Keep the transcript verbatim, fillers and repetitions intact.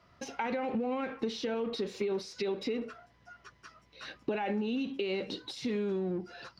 I don't want the show to feel stilted, but I need it to